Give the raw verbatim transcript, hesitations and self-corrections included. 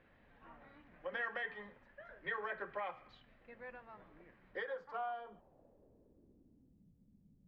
when they are making near record profits. Get rid of them. It is time